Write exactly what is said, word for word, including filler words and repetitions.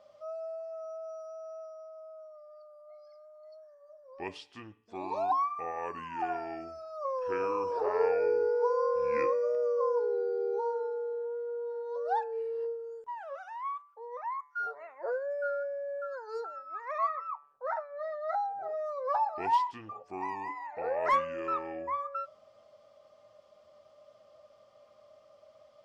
Bustin' Fur Audio, Pear Howl, Yip. Bustin' Fur Audio.